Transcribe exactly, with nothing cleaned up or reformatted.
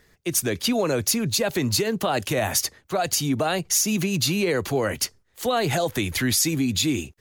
It's the Q one oh two Jeff and Jen podcast, brought to you by C V G Airport. Fly healthy through C V G.